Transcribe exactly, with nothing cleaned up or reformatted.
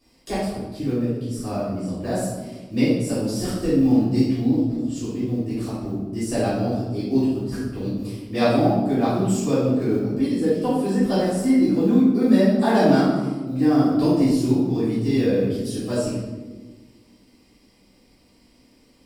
quatre kilomètres qui sera mis en place, mais ça vaut certainement des tours pour sauver donc des crapauds, des salamandres et autres tritons. Mais avant que la route soit donc coupée, les habitants faisaient traverser les grenouilles eux-mêmes à la main, ou bien dans des seaux pour éviter euh, qu'il se passe